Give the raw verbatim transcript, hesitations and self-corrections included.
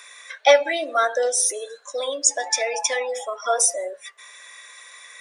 Every mother seal claims a territory for herself.